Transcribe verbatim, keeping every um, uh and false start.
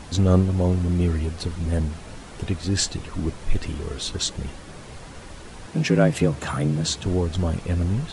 is none among the myriads of men that existed who would pity or assist me. And should I feel kindness towards my enemies?